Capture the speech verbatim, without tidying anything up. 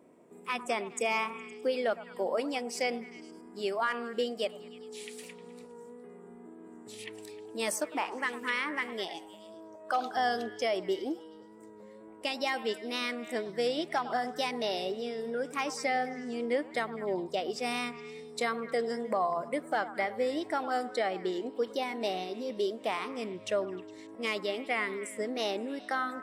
A Chành Cha, quy luật của nhân sinh, Diệu Anh biên dịch. Nhà xuất bản Văn hóa Văn nghệ. Công ơn trời biển. Ca dao Việt Nam thường ví công ơn cha mẹ như núi Thái Sơn, như nước trong nguồn chảy ra. Trong Tương Ưng Bộ, Đức Phật đã ví công ơn trời biển của cha mẹ như biển cả nghìn trùng. Ngài giảng rằng sữa mẹ nuôi con